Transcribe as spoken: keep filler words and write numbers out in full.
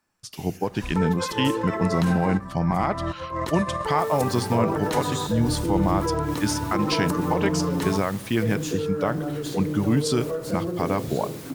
Robotik in der Industrie mit unserem neuen Format. Und Partner unseres neuen Robotik-News-Formats ist Unchained Robotics. Wir sagen vielen herzlichen Dank und Grüße nach Paderborn.